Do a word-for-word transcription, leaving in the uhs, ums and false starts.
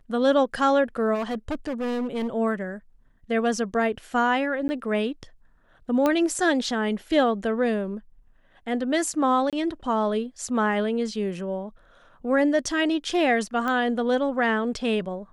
The little colored girl had put the room in order. There was a bright fire in the grate. The morning sunshine filled the room, and Miss Molly and Polly, smiling as usual, were in the tiny chairs behind the little round table.